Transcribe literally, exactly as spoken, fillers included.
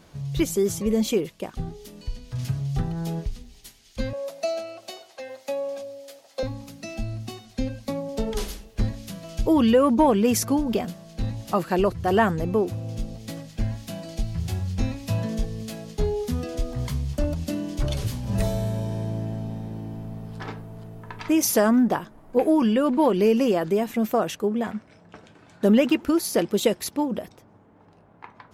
precis vid en kyrka. Olle och Bolle i skogen av Charlotta Lannebo. Det är söndag och Olle och Bolle är lediga från förskolan. De lägger pussel på köksbordet.